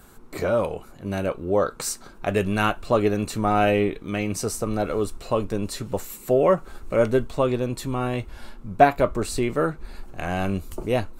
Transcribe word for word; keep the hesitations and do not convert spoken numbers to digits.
go and that it works. I did not plug it into my main system that it was plugged into before, but I did plug it into my backup receiver, and yeah,